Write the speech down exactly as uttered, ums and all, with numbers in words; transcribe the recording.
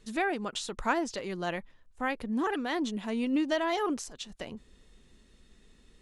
was very much surprised at your letter, for I could not imagine how you knew that I owned such a thing.